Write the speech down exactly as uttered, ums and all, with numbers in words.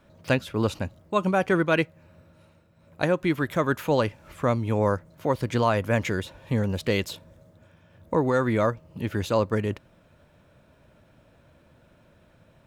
Thanks for listening. Welcome back, everybody. I hope you've recovered fully from your fourth of July adventures here in the States, or wherever you are, if you're celebrated.